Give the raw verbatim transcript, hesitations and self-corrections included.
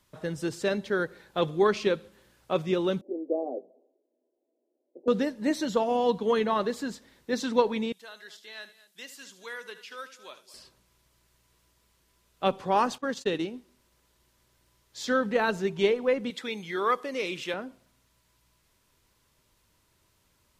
Athens, the center of worship of the Olympian gods. So this, this is all going on. This is, this is what we need to understand. This is where the church was. A prosperous city, served as the gateway between Europe and Asia.